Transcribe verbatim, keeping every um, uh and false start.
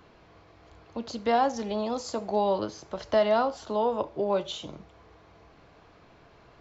у тебя заленился голос повторял слово очень